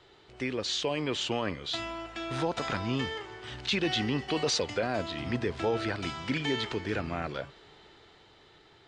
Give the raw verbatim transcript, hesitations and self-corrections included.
Tê-la só em meus sonhos. Volta pra mim, tira de mim toda a saudade e me devolve a alegria de poder amá-la.